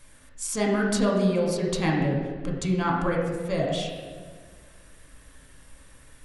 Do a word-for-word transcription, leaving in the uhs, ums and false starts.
Simmer till the eels are tender, but do not break the fish.